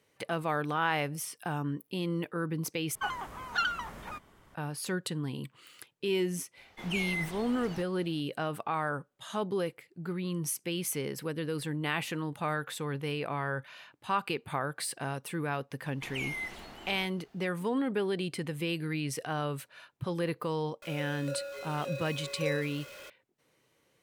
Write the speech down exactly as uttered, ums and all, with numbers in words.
of our lives um, in urban space, uh, certainly, is the vulnerability of our public green spaces, whether those are national parks or they are pocket parks uh, throughout the country, and their vulnerability to the vagaries of political and uh, budgetary